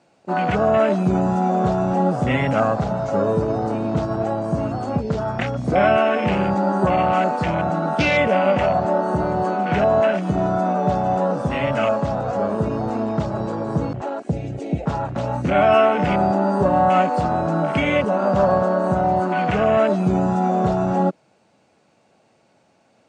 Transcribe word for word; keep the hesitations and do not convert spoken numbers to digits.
You're losing all control. Tell you what to get up. You're losing all control. Tell you what to get up. You're losing.